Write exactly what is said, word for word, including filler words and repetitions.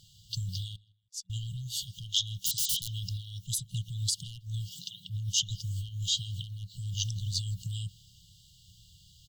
Także przestrzenie dla osób niepełnosprawnych, które przygotowywały się w ramach różnego rodzaju projektów.